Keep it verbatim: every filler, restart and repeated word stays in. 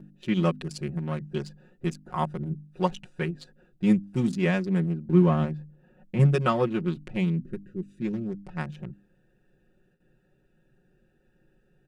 She loved to see him like this, his confident, flushed face, the enthusiasm in his blue eyes, and the knowledge of his pain pricked her feeling with passion.